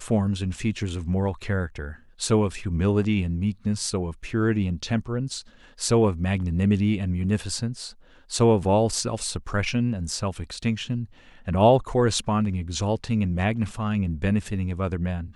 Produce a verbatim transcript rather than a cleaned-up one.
forms and features of moral character, so of humility and meekness, so of purity and temperance, so of magnanimity and munificence, so of all self-suppression and self-extinction, and all corresponding exalting and magnifying and benefiting of other men.